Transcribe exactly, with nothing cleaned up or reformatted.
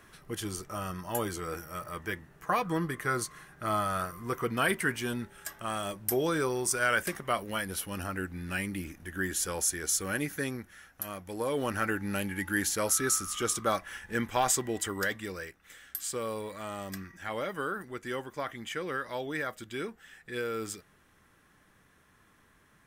which is um, always a, a big problem because uh, liquid nitrogen uh, boils at, I think, about minus one hundred ninety degrees Celsius. So anything uh, below one hundred ninety degrees Celsius, it's just about impossible to regulate. So, um, however, with the overclocking chiller, all we have to do is